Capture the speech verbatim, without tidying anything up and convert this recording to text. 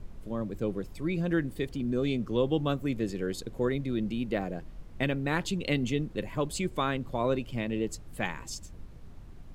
platform with over three hundred fifty million global monthly visitors, according to Indeed data, and a matching engine that helps you find quality candidates fast.